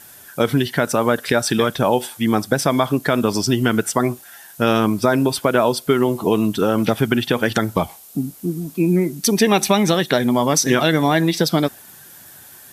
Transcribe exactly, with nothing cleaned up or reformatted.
Öffentlichkeitsarbeit, klärst die Leute auf, wie man es besser machen kann, dass es nicht mehr mit Zwang ähm, sein muss bei der Ausbildung und ähm, dafür bin ich dir auch echt dankbar. Zum Thema Zwang sage ich gleich nochmal was. Ja. Im Allgemeinen nicht, dass man das